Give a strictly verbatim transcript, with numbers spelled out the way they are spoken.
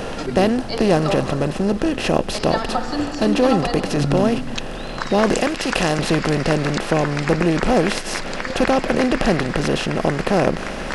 Then the young gentleman from the boot shop stopped and joined Pixie's boy, while the empty can superintendent from the Blue Posts took up an independent position on the curb.